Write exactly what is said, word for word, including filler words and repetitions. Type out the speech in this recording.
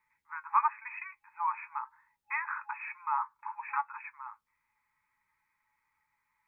והדבר השלישי זו אשמה. איך אשמה, תחושת אשמה,